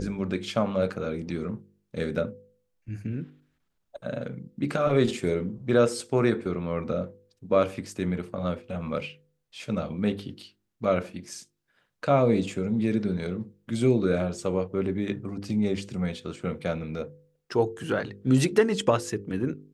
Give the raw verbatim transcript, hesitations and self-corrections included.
Bizim buradaki Çamlı'ya kadar gidiyorum evden. Hı hı. Ee, Bir kahve içiyorum. Biraz spor yapıyorum orada. Barfix demiri falan filan var. Şınav, mekik, barfix. Kahve içiyorum, geri dönüyorum. Güzel oluyor her sabah. Böyle bir rutin geliştirmeye çalışıyorum kendimde. Çok güzel. Müzikten hiç bahsetmedin.